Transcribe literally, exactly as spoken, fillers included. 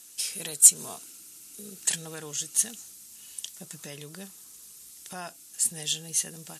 recimo Trnove ružice, pa Pepeljuga, pa Snežana i sedam para.